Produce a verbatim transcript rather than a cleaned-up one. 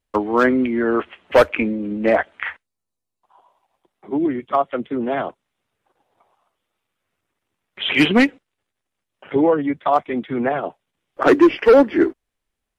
wring your fucking neck. Who are you talking to now? Excuse me? Who are you talking to now? I just told you.